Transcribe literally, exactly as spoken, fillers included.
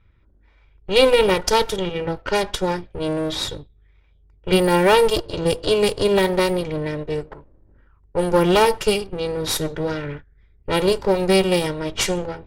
Nne na tatu lililokatwa ni nusu. Lina rangi ile ile ila ndani lina mbegu. Umbo lake ni nusu duara na liko mbele ya machungwa